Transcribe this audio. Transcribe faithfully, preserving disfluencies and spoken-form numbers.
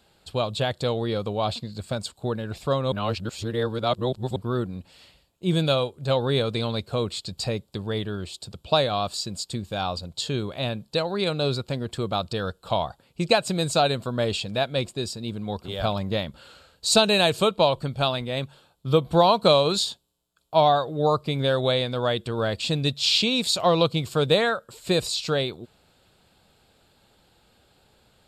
As well, Jack Del Rio, the Washington defensive coordinator, thrown over there without Gruden. Even though Del Rio, the only coach to take the Raiders to the playoffs since two thousand two, and Del Rio knows a thing or two about Derek Carr. He's got some inside information. That makes this an even more compelling yeah. game. Sunday Night Football, compelling game. The Broncos are working their way in the right direction. The Chiefs are looking for their fifth straight